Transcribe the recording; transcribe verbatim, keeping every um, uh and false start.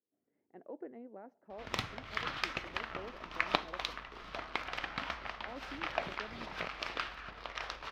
and open a last call on any other seats for both gold and bronze medal finishes. All teams are getting